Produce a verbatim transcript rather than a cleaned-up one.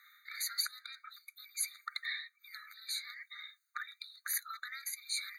associated with many scientific innovation, politics, organization,